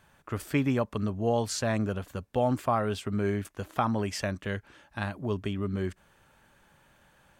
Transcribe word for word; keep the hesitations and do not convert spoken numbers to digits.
graffiti up on the wall saying that if the bonfire is removed, the family centre uh, will be removed.